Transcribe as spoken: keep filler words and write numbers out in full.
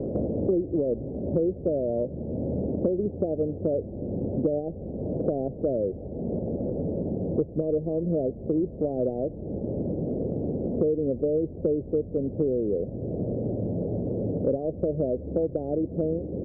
Fleetwood, Pacero, thirty-seven foot gas Class A. This motorhome has three slide outs, creating a very spacious interior. It also has full body paint.